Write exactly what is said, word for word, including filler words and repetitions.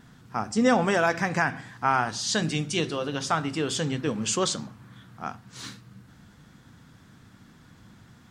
好，今天我们也来看看啊，圣经借着这个上帝借着圣经对我们说什么啊。